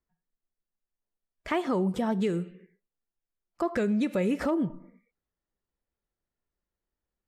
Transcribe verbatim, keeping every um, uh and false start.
Thái hậu do dự. Có cần như vậy không?